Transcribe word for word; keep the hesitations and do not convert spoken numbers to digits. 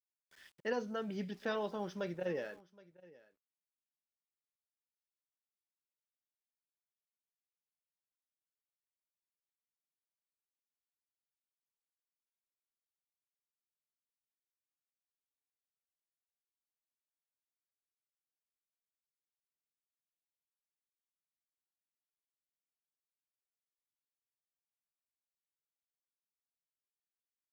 En azından bir hibrit falan olsa hoşuma gider yani. Hoşuma gider yani.